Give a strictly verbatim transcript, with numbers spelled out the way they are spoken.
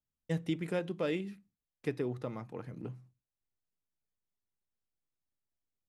¿Es típica de tu país? ¿Qué te gusta más, por ejemplo?